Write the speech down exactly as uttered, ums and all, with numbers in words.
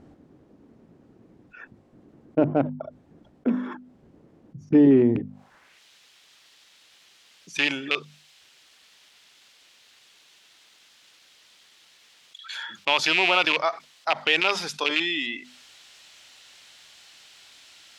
Sí, Sí, lo no, sí es muy buena, digo, a apenas estoy